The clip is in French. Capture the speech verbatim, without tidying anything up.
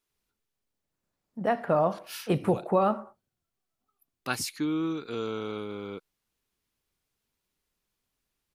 D'accord et Ouais. pourquoi? Parce que, heu